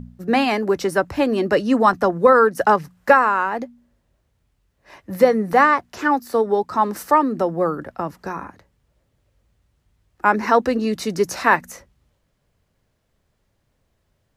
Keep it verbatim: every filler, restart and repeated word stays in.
man, which is opinion, but you want the words of God, then that counsel will come from the word of God. I'm helping you to detect